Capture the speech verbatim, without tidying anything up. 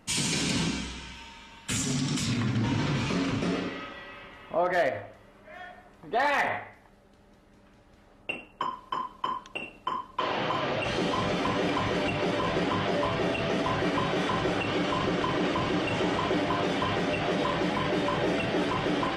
Okay. Gang!